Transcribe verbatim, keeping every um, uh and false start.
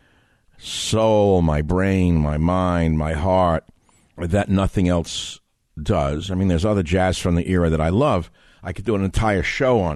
soul, my brain, my mind, my heart, that nothing else does. I mean, there's other jazz from the era that I love. I could do an entire show on